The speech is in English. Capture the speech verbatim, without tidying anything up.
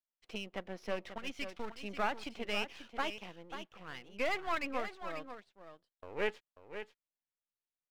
fifteenth episode, twenty-six fourteen, brought to you today by Kevin Equine. Good morning, Horse World. Good morning, Horse World.